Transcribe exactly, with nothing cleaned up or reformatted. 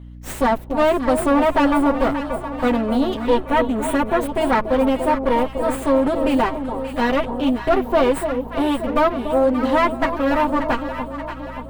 Software बसवण्यात आलं होतं, पण मी एका दिवसातच ते वापरण्याचा प्रयत्न सोडून दिला, कारण इंटरफेस एकदम गोंधळात टाकणारा होता.